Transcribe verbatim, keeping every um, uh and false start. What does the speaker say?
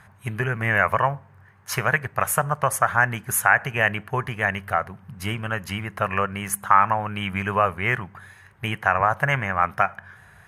ఇందులో మేమెవరం? చివరికి ప్రసన్నతో సహా నీకు సాటి గాని పోటీ గాని కాదు. జైమిన జీవితంలో నీ స్థానం, నీ విలువ వేరు. నీ తర్వాతనే మేమంతా.